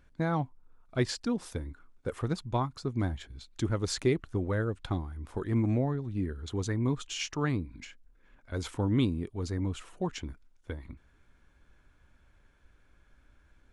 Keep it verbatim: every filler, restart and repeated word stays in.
Now, I still think that for this box of matches to have escaped the wear of time for immemorial years was a most strange, as for me it was a most fortunate thing.